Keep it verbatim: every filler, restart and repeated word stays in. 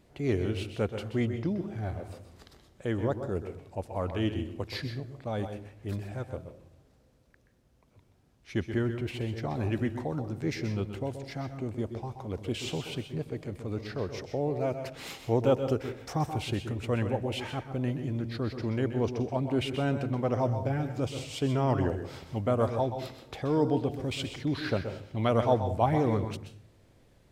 is that we do have a record of Our Lady, what she looked like in heaven. She appeared to Saint John, and he recorded the vision in the twelfth chapter of the Apocalypse. It's so significant for the church. All that, all that uh, prophecy concerning what was happening in the church to enable us to understand that no matter how bad the scenario, no matter how terrible the persecution, no matter how violent